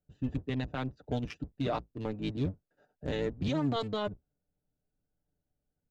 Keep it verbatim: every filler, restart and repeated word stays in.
Yüzüklerin Efendisi konuştuk diye aklıma geliyor. Ee, bir yandan da